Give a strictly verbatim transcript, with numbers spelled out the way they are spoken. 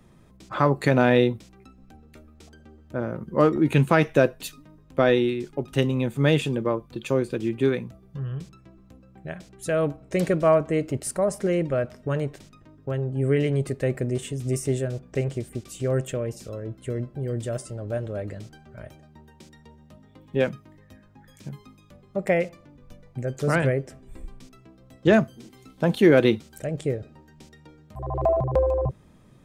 how can I... Uh, well, we can fight that by obtaining information about the choice that you're doing. Mm-hmm. Yeah, so think about it. It's costly, but when it when you really need to take a decision, think if it's your choice or you're you're just in a bandwagon, right? Yeah. yeah. Okay, that was right. great. Yeah, thank you, Adi. Thank you.